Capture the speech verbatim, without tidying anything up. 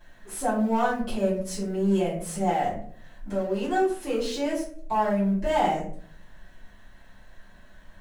Someone came to me and said, "The little fishes are in bed."